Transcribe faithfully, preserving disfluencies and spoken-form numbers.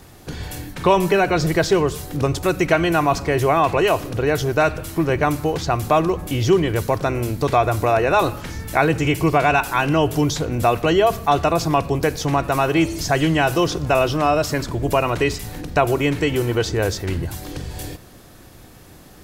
Com queda la classificació? Doncs pràcticament amb els que jugaran al playoff. Real Sociedad, Club de Campo, San Pablo i Júnior, que porten tota la temporada allà dalt. Atlètic i Club Egara a nou punts del playoff. El Terrassa amb el puntet sumat a Madrid s'allunya a dos de la zona de descens que ocupa ara mateix Taburiente i Universitat de Sevilla.